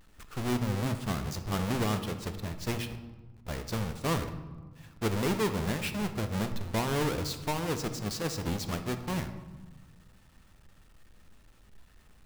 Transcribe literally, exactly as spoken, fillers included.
creating refunds upon new objects of taxation by its own authority would enable the national government to borrow as far as its necessities might require.